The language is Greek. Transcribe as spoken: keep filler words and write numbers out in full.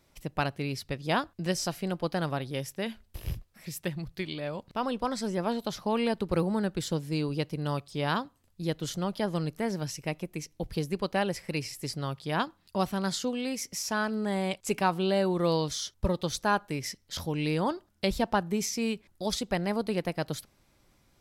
Έχετε παρατηρήσει, παιδιά. Δεν σας αφήνω ποτέ να βαριέστε. Χριστέ μου, τι λέω. Πάμε λοιπόν να σας διαβάσω τα σχόλια του προηγούμενου επεισοδίου για την Nokia, για τους Nokia δονητές βασικά και τις οποιασδήποτε άλλες χρήσεις της Nokia. Ο Αθανασούλης, σαν ε, τσικαβλέουρος πρωτοστάτης σχολείων, έχει απαντήσει όσοι πενεύονται για τα εκατοστά.